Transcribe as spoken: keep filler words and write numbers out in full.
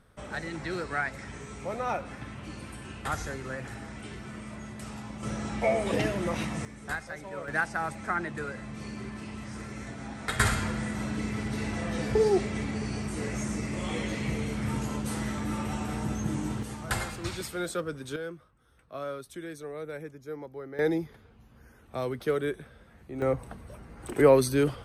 I didn't do it right. Why not? I'll show you later. Oh, hell no. That's how you do it. That's how I was trying to do it. Woo. Right, so we just finished up at the gym. Uh, it was two days in a row that I hit the gym with my boy Manny. Uh, we killed it, you know. We always do.